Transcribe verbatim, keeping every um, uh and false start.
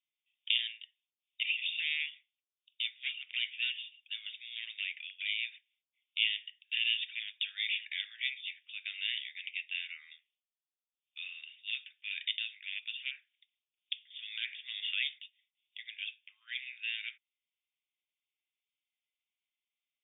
And if you saw, it wasn't like this. There was more like a wave, and that is called duration averaging. So you can click on that, you're going to get that um uh look, but it doesn't go up as high. So maximum height, you can just bring that up.